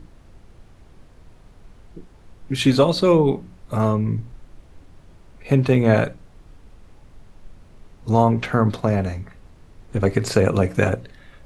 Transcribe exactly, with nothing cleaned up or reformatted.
She's also um, hinting at long-term planning, if I could say it like that.